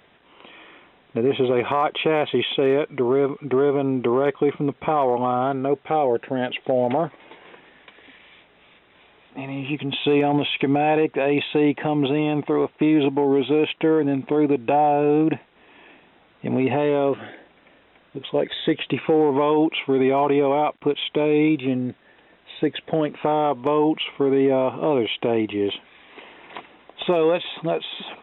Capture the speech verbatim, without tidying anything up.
Now this is a hot chassis set deriv driven directly from the power line, no power transformer. And as you can see on the schematic, the A C comes in through a fusible resistor and then through the diode. And we have, looks like sixty-four volts for the audio output stage and six point five volts for the uh, other stages. So let's let's